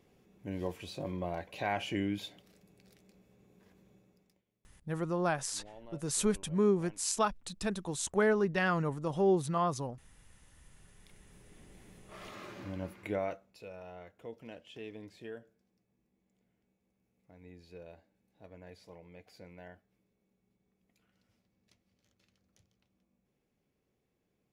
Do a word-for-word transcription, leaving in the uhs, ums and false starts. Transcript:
I'm going to go for some uh, cashews. Nevertheless, with a swift move, it slapped a tentacle squarely down over the hole's nozzle. And I've got uh, coconut shavings here. And these uh, have a nice little mix in there.